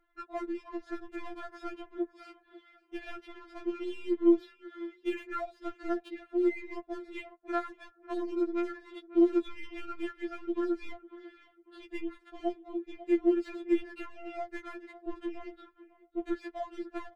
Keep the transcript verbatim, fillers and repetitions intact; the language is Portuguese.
O principal